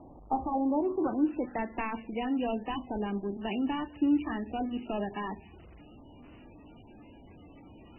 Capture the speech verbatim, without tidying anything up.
آخرین باری که با این شدت برف دیدم یازده سالم بود و این برف تو این چند سال بی‌سابقه است.